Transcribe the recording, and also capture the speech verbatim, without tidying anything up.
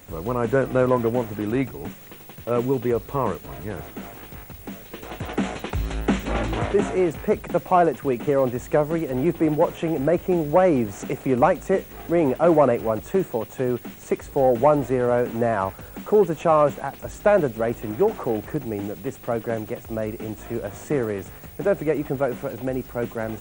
Well, when I don't no longer want to be legal, uh, will be a pirate one, yes. This is Pick the Pilot Week here on Discovery, and you've been watching Making Waves. If you liked it, ring oh one eight one, two four two, six four one zero now. Calls are charged at a standard rate, and your call could mean that this programme gets made into a series. And don't forget, you can vote for as many programmes